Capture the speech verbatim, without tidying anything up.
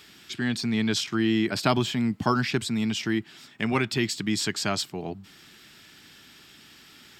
experience in the industry, establishing partnerships in the industry, and what it takes to be successful.